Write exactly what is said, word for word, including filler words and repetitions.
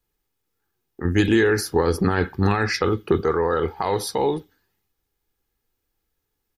Villiers was Knight Marshal to the royal household.